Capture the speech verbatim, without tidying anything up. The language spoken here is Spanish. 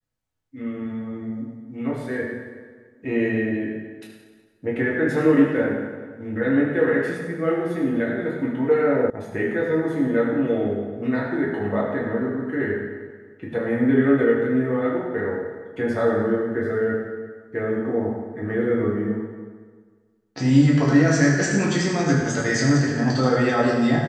Mm, no sé. Eh, Me quedé pensando ahorita, ¿realmente habrá existido algo similar en las culturas aztecas? Algo similar como un arte de combate, ¿no? Yo creo que, que también debieron de haber tenido algo, pero quién sabe, ¿no? Yo creo que se debe haber quedado ahí como en medio del olvido. Sí, podría ser. Es que muchísimas de las tradiciones que tenemos todavía hoy en día